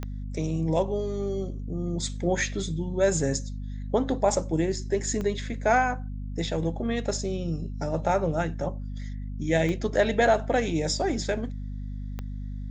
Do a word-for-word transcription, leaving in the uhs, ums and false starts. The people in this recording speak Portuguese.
tem logo um, uns postos do exército. Quando tu passa por eles, tu tem que se identificar, deixar o documento assim, anotado lá e tal. E aí tu é liberado para ir. É só isso, é muito